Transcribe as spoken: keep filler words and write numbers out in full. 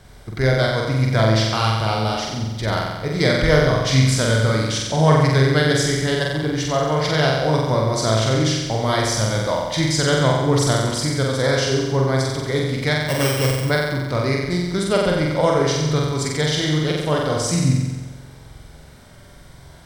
Például a digitális átállás útján. Egy ilyen példa a Csíkszereda is. A Hargitai megyeszékhelynek ugyanis már van saját alkalmazása is, a MySereda. Csíkszereda országos szinten az első önkormányzatok egyike, amelyet meg tudta lépni, közben pedig arra is mutatkozik esély, hogy egyfajta szív